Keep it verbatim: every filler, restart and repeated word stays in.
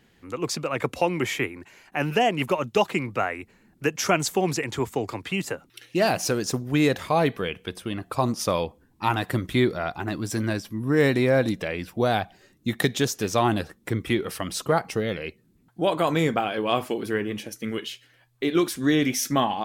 that looks a bit like a Pong machine. And then you've got a docking bay that transforms it into a full computer. Yeah, so it's a weird hybrid between a console and a computer. And it was in those really early days where you could just design a computer from scratch, really. What got me about it, what I thought was really interesting, which it looks really smart,